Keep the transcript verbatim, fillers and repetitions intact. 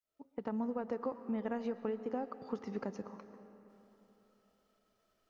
Eta modu bateko migrazio politikak justifikatzeko.